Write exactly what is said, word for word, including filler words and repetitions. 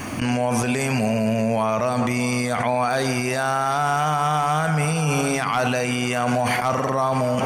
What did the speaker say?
مظلم وربيع أيامي علي محرم